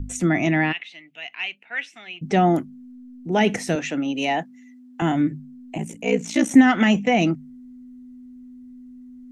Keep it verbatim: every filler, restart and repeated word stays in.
customer interaction. But I personally don't like social media. Um, it's it's just not my thing.